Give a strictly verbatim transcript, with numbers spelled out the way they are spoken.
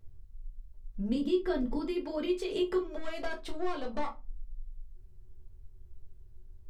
मिगी कनकु दी बोरी च इक मोए दा चूहा लब्भा।